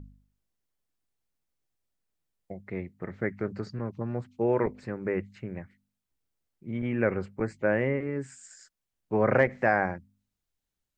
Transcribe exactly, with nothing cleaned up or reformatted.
Ok, perfecto. Entonces nos vamos por opción B, China. Y la respuesta es correcta.